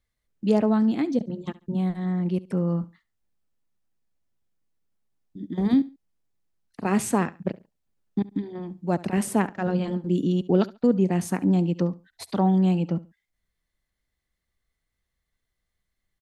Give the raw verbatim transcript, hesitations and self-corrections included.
Biar wangi aja minyaknya gitu. Mm-mm. Rasa. ber- Mm-mm. Buat rasa. Kalau yang diulek tuh dirasanya gitu. Strongnya gitu.